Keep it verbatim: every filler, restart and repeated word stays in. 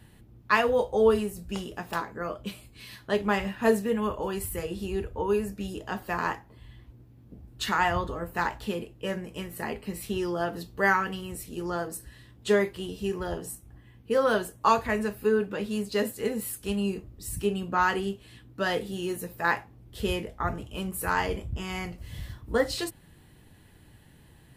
I will always be a fat girl. Like my husband would always say, he would always be a fat child or fat kid in the inside, because he loves brownies, he loves jerky, he loves he loves all kinds of food, but he's just in a skinny skinny body, but he is a fat kid on the inside. And let's just